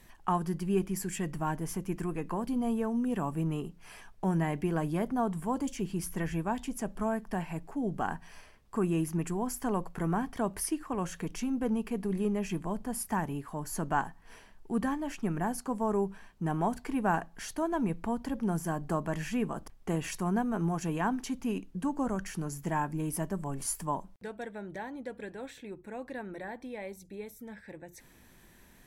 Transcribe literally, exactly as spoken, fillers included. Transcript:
a od dvije tisuće dvadeset druge. godine je u mirovini. Ona je bila jedna od vodećih istraživačica projekta Hekuba, koji je između ostalog promatrao psihološke čimbenike duljine života starijih osoba. U današnjem razgovoru nam otkriva što nam je potrebno za dobar život, te što nam može jamčiti dugoročno zdravlje i zadovoljstvo. Dobar vam dan i dobrodošli u program Radija S B S na hrvatskom.